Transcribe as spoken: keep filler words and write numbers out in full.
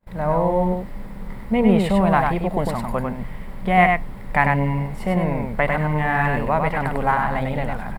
แล้วไม่มีช่วงเวลาที่พวกคุณสองคนแยกกันเช่นไปทำงานหรือว่าไปทำธุระอะไรนี้เลยเหรอครับ